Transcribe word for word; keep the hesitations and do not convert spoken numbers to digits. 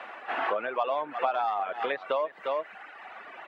Con el balón para Klesto.